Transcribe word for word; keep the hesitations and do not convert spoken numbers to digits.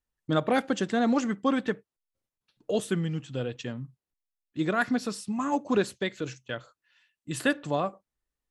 ми направи впечатление, може би първите осем минути, да речем, играхме с малко респект срещу тях. И след това